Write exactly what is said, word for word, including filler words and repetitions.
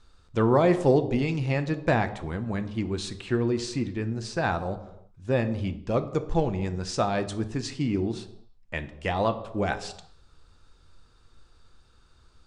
the rifle being handed back to him when he was securely seated in the saddle. Then he dug the pony in the sides with his heels and galloped west.